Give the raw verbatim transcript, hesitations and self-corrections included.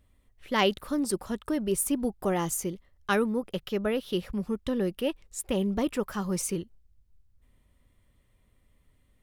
ফ্লাইটখন জোখতকৈ বেছি বুক কৰা আছিল আৰু মোক একেবাৰে শেষ মুহূৰ্তলৈকে ষ্টেণ্ডবাইত ৰখা হৈছিল।